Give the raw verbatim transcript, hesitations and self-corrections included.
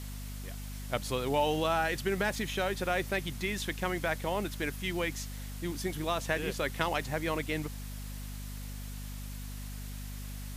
Yeah, absolutely. Well, uh, it's been a massive show today. Thank you, Diz, for coming back on. It's been a few weeks since we last had yeah. you, so I can't wait to have you on again.